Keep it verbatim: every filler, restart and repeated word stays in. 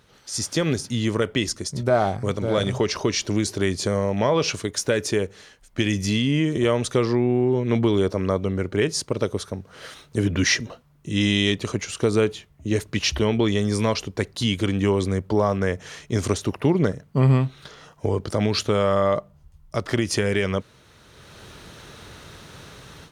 системность и европейскость. Да, в этом да. плане хочет, хочет выстроить Малышев. И, кстати, впереди, я вам скажу, ну, был я там на одном мероприятии спартаковском ведущим. И я тебе хочу сказать, я впечатлен был, я не знал, что такие грандиозные планы инфраструктурные. Угу. Вот, потому что открытие арены